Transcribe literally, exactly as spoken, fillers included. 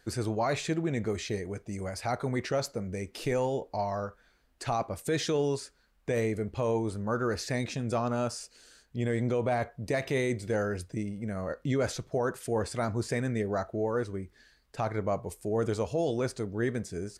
It says, why should we negotiate with the U S? How can we trust them? They kill our top officials. They've imposed murderous sanctions on us. You know, you can go back decades. There's the, you know, U S support for Saddam Hussein in the Iraq War, as we talked about before. There's a whole list of grievances.